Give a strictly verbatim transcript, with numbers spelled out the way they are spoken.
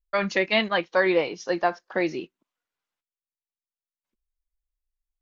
Grown chicken, like thirty days. Like that's crazy.